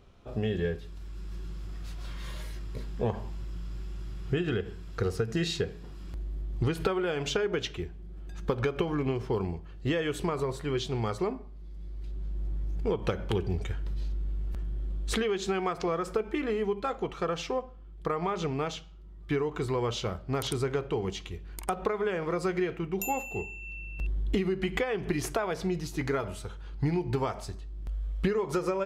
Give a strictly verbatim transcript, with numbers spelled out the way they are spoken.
Отмерять. О, видели? Красотища. Выставляем шайбочки в подготовленную форму. Я ее смазал сливочным маслом. Вот так плотненько. Сливочное масло растопили и вот так вот хорошо промажем наш пирог из лаваша, наши заготовочки. Отправляем в разогретую духовку и выпекаем при ста восьмидесяти градусах минут двадцать. Пирог зазолотился.